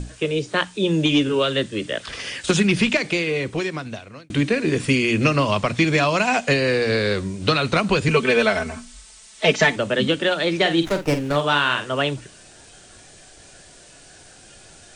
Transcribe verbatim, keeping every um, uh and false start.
accionista individual de Twitter. Esto significa que puede mandar, ¿no?, en Twitter y decir, no, no, a partir de ahora eh, Donald Trump puede decir lo que le dé la gana. Exacto, pero yo creo, él ya ha dicho que no va, no va a influir